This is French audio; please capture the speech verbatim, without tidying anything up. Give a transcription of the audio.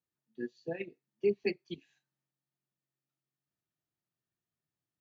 de seuil d'effectif.